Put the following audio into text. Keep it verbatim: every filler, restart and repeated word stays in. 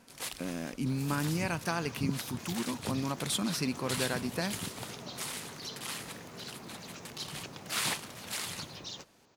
eh, in maniera tale che in futuro, quando una persona si ricorderà di te,